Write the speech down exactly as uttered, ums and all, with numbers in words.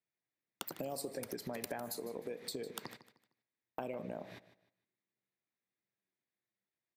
I also think this might bounce a little bit too. I don't know.